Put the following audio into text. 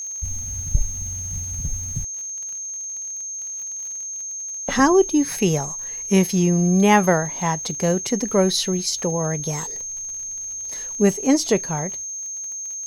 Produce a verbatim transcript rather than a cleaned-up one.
How would you feel if you never had to go to the grocery store again? With Instacart,